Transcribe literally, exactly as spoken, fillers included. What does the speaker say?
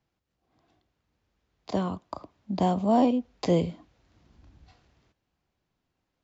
так давай ты